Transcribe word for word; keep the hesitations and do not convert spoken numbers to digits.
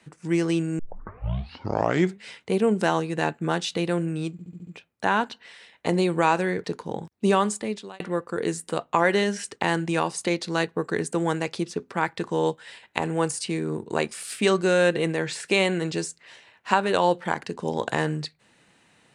really thrive. They don't value that much. They don't need that. And they rather critical. The onstage light worker is the artist, and the offstage light worker is the one that keeps it practical and wants to like feel good in their skin and just have it all practical and